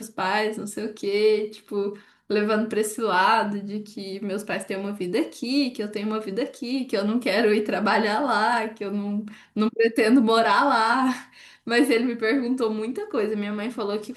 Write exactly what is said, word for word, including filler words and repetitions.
pais, não sei o quê, tipo, levando pra esse lado de que meus pais têm uma vida aqui, que eu tenho uma vida aqui, que eu não quero ir trabalhar lá, que eu não, não pretendo morar lá. Mas ele me perguntou muita coisa. Minha mãe falou que